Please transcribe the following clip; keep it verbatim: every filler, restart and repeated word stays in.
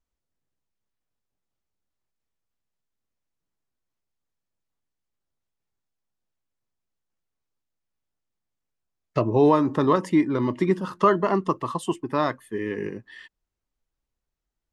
طب هو انت دلوقتي لما بتيجي تختار بقى انت التخصص بتاعك في